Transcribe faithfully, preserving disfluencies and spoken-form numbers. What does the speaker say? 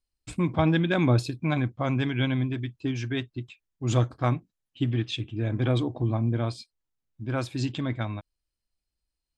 Şimdi pandemiden bahsettin. Hani pandemi döneminde bir tecrübe ettik uzaktan, hibrit şekilde. Yani biraz okuldan, biraz biraz fiziki mekanlar.